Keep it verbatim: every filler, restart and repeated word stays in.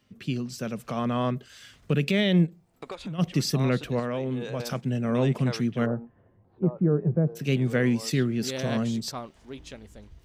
appeals that have gone on. But again, not dissimilar to our own, what's happened in our own country, where if you're investigating very serious yeah, crimes, you can't reach anything.